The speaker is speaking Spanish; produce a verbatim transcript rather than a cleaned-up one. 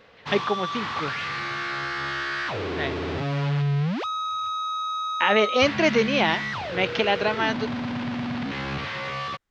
Hay como cinco. Eh. A ver, entretenida. No es que la trama...